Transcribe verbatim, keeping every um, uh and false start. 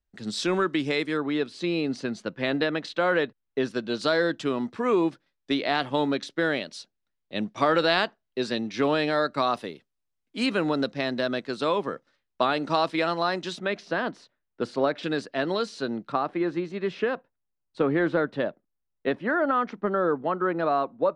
Consumer behavior we have seen since the pandemic started is the desire to improve the at-home experience. And part of that is enjoying our coffee. Even when the pandemic is over, buying coffee online just makes sense. The selection is endless and coffee is easy to ship. So here's our tip. If you're an entrepreneur wondering about what